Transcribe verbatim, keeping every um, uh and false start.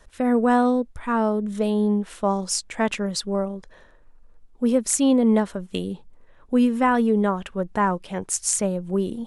Farewell, proud, vain, false, treacherous world. We have seen enough of thee. We value not what thou canst say of we.